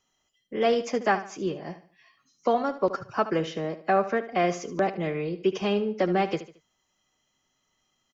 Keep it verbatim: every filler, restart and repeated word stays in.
Later that year, former book publisher Alfred S. Regnery became the magazine's editor.